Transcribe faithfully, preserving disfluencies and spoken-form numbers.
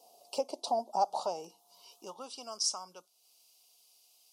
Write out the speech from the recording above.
Quelque temps après, ils reviennent ensemble